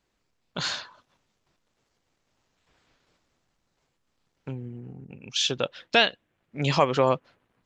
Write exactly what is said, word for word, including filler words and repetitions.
嗯，是的，但你好比说，